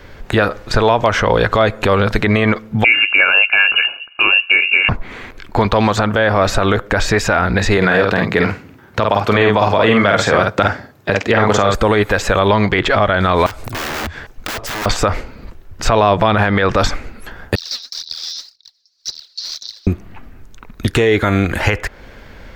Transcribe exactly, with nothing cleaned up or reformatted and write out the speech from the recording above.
Ja se lavashow ja kaikki oli jotenkin niin kun tommosen V H S lykkäsi sisään, niin siinä jotenkin tapahtui niin vahva immersio, että, että ihan kun sä olisit ollut itse siellä Long Beach Arenalla katsomassa salaa vanhemmiltas. Keikan hetki.